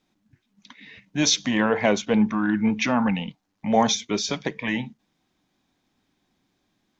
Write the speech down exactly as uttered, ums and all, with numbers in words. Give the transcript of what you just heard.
This beer has been brewed in Germany, more specifically